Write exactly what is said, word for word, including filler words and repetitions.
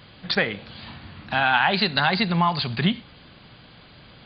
twee. Uh, hij, zit, hij zit normaal dus op drie.